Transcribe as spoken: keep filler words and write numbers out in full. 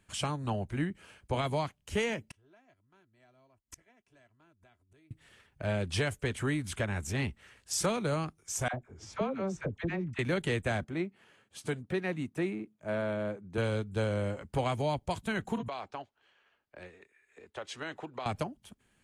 chambre non plus, pour avoir clairement, mais alors très clairement dardé euh, Jeff Petrie du Canadien. Ça, là, ça, ça, là, cette pénalité-là qui a été appelée, c'est une pénalité euh, de, de pour avoir porté un coup de bâton. Euh, t'as-tu vu un coup de bâton?